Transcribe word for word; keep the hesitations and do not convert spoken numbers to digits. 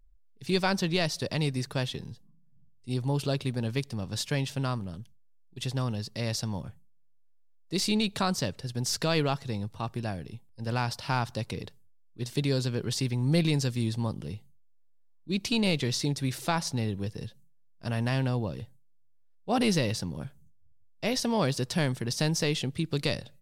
If you have answered yes to any of these questions, then you have most likely been a victim of a strange phenomenon, which is known as A S M R. This unique concept has been skyrocketing in popularity in the last half decade, with videos of it receiving millions of views monthly. We teenagers seem to be fascinated with it, and I now know why. What is A S M R? A S M R is the term for the sensation people get